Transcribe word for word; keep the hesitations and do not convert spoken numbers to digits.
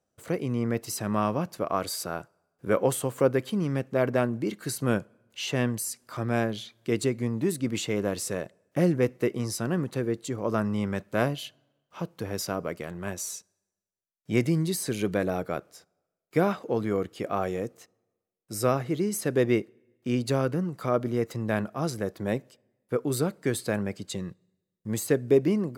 sofra-i nimeti semavat ve arzsa ve o sofradaki nimetlerden bir kısmı şems, kamer, gece gündüz gibi şeylerse elbette insana müteveccih olan nimetler haddü hesaba gelmez. Yedinci sırrı belagat. Gah oluyor ki ayet, zahiri sebebi icadın kabiliyetinden azletmek ve uzak göstermek için müsebbebin